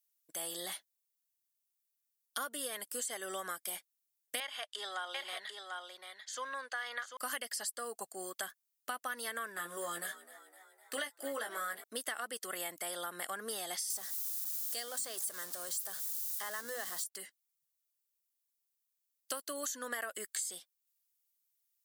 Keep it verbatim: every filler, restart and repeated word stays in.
teille. Abien kyselylomake. Perheillallinen. Perheillallinen. Sunnuntaina kahdeksas toukokuuta papan ja nonnan luona. Tule kuulemaan, mitä abiturienteillamme on mielessä. Kello seitsemäntoista. Älä myöhästy. Totuus numero yksi.